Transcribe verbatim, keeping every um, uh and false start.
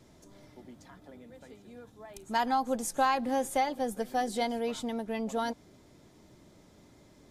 Badenoch, who described herself as the first generation immigrant, joined